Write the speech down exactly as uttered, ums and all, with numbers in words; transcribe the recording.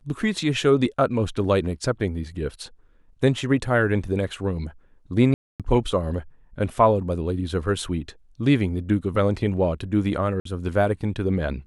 Lucrezia showed the utmost delight in accepting these gifts. Then she retired into the next room, leaning on the Pope's arm, and followed by the ladies of her suite, leaving the Duke of Valentinois to do the honors of the Vatican to the men.